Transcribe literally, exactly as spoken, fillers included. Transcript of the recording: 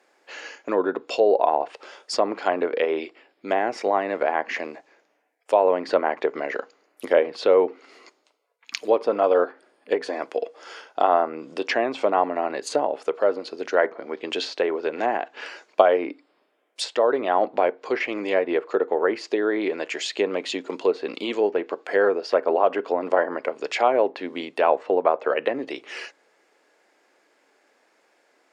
in order to pull off some kind of a mass line of action following some active measure. Okay, so what's another example? Um, the trans phenomenon itself, the presence of the drag queen, we can just stay within that by starting out by pushing the idea of critical race theory and that your skin makes you complicit in evil. They prepare the psychological environment of the child to be doubtful about their identity.